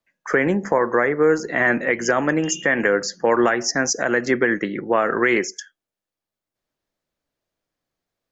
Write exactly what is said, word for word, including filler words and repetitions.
Training for drivers and examining standards for licence eligibility were raised.